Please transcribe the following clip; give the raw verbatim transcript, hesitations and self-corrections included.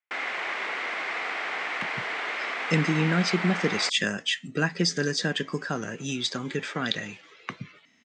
In the United Methodist Church, black is the liturgical color used on Good Friday.